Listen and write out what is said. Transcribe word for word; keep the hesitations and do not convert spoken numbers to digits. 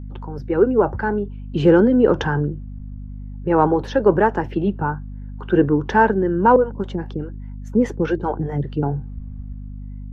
z białymi łapkami i zielonymi oczami. Miała młodszego brata Filipa, który był czarnym, małym kociakiem z niespożytą energią.